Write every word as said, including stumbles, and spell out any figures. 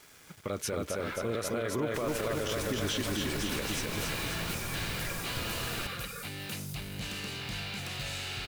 процента. Возрастная группа от сорока шести до шестидесяти.